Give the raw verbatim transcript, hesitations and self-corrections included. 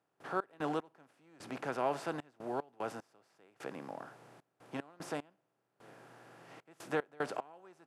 hurt and a little confused because all of a sudden his world wasn't so safe anymore. You know what I'm saying? It's there, there's always a